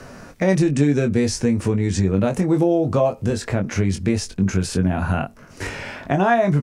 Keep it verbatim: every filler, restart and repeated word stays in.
and to do the best thing for New Zealand. I think we've all got this country's best interests in our heart. And I am